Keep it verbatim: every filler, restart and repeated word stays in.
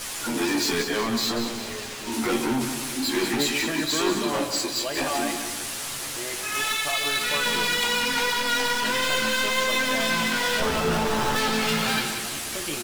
Композиция Эванса в году тысяча девятьсот двадцать пятом.